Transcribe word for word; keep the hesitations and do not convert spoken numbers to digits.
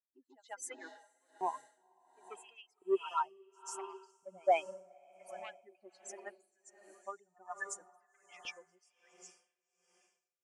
You shall say your wrong. His gaze grew bright, soft, and vain, as one who catches glimpses of floating garments of supernatural mysteries.